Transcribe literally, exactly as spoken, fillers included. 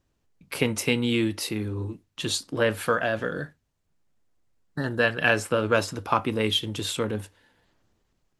continue to just live forever. And then as the rest of the population just sort of